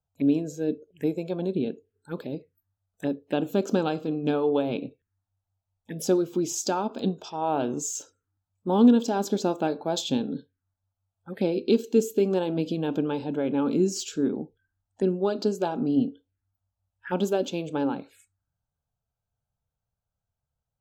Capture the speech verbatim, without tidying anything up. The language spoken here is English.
It means that they think I'm an idiot. Okay. That, that affects my life in no way. And so if we stop and pause long enough to ask ourselves that question, okay, if this thing that I'm making up in my head right now is true, then what does that mean? How does that change my life?